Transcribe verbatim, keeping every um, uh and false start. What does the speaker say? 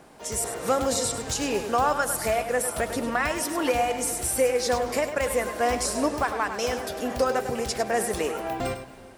Vamos discutir novas regras para que mais mulheres sejam representantes no parlamento em toda a política brasileira.